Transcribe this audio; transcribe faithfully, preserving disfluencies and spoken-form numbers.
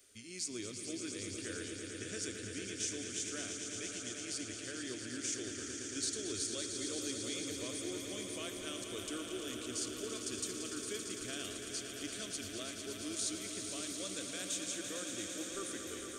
The easily unfolded aim carry. It has a convenient shoulder strap, making it easy to carry over your shoulder. This tool is lightweight, only weighing about four point five pounds, but durable and can support up to two hundred fifty pounds. It comes in black or blue, so you can find one that matches your garden decor perfectly.